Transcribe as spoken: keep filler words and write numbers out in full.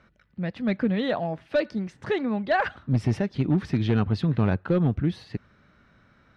Bah, tu m'as connu en fucking string, mon gars. Mais c'est ça qui est ouf, c'est que j'ai l'impression que dans la com, en plus, c'est